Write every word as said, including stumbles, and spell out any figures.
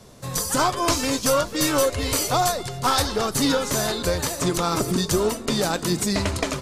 sábò mi jó bí odi ayọ̀ tí ó ṣẹlẹ̀ tí máa fi jó bí adití.